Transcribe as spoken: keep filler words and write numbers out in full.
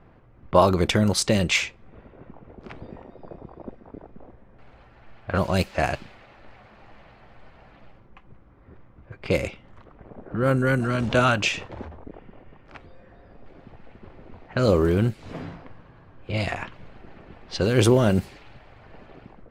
Bog of Eternal Stench. I don't like that. Okay. Run, run, run, dodge. Hello, Rune. Yeah. So there's one.